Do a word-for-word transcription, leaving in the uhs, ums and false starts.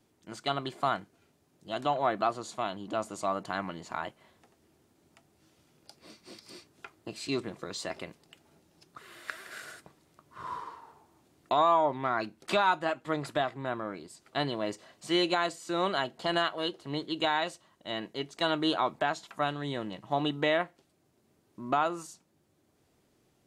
It's gonna be fun. Yeah, don't worry, Bowser's fine. He does this all the time when he's high. Excuse me for a second. Oh my god, that brings back memories. Anyways, see you guys soon. I cannot wait to meet you guys. And it's gonna be our best friend reunion. Homie Bear, Buzz,